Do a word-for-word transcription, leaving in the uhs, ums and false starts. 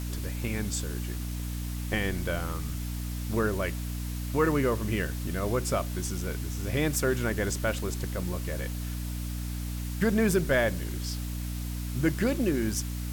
to the hand surgeon. And um, we're like, where do we go from here? You know, what's up? This is a this is a hand surgeon. I get a specialist to come look at it. Good news and bad news. The good news